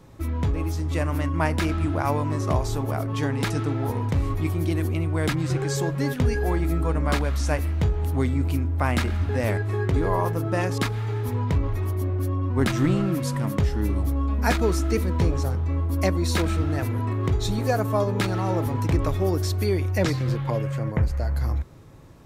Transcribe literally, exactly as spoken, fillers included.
Ladies and gentlemen, my debut album is also out, Journey to the World. You can get it anywhere music is sold digitally, or you can go to my website where you can find it there. You're all the best. Where dreams come true. I post different things on every social network, so you gotta follow me on all of them to get the whole experience. Everything's at paul the trombonist dot com.